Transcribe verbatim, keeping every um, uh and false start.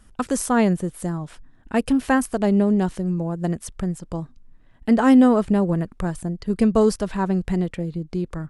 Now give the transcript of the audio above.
Of the science itself, I confess that I know nothing more than its principle, and I know of no one at present who can boast of having penetrated deeper.